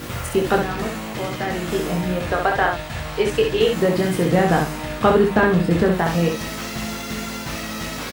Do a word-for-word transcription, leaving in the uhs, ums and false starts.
इसकी कदामत और तारीखी अहमियत का पता इसके एक दर्जन से ज़्यादा कब्रिस्तानों से चलता है।